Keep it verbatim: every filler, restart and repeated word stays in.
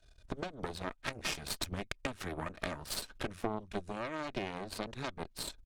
The members are anxious to make everyone else conform to their ideas and habits.